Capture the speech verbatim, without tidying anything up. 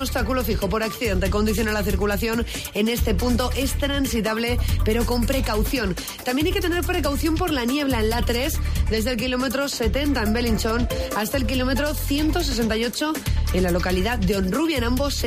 Obstáculo fijo por accidente condiciona la circulación en este punto. Es transitable, pero con precaución. También hay que tener precaución por la niebla en la A tres, desde el kilómetro setenta en Belinchón hasta el kilómetro ciento sesenta y ocho en la localidad de Honrubia, en ambos